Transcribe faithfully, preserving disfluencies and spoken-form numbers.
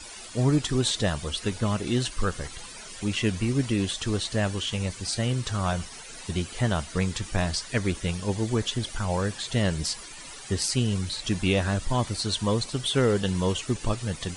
In order to establish that God is perfect, we should be reduced to establishing at the same time that he cannot bring to pass everything over which his power extends. This seems to be a hypothesis most absurd and most repugnant to